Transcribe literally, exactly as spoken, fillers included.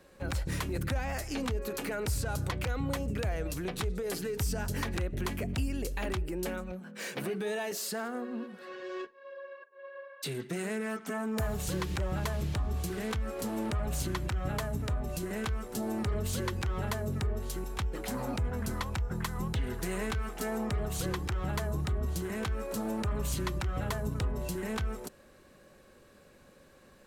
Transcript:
Нет края и нету конца, пока мы играем в людей без лица. Реплика или оригинал, выбирай сам. Теперь это навсегда, теперь это навсегда, теперь это навсегда. Теперь это навсегда, теперь это навсегда, теперь это